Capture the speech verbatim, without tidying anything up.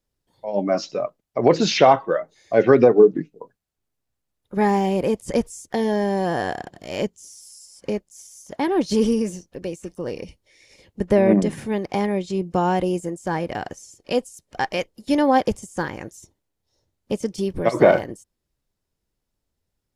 all messed up. Uh, What's a chakra? I've heard that word before. Right. It's it's uh it's it's energies basically. But there are Mm. different energy bodies inside us. It's uh, it you know what? It's a science. It's a deeper Okay. science.